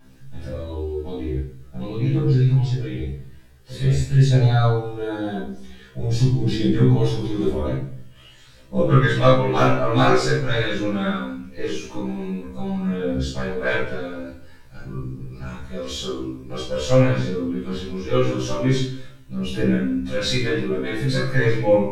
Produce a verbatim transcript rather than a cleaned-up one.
Monitor dedicam sempre a ele. Se será un, un subconscient o cos sortiu de fora? Oh, perquè esclar, el mar, el mar sempre és, una, és com, un, com un espai obert a, a, a que els, les persones i les il·lusions i els somnis doncs tenen, transiten lliurement. Fixa't que és molt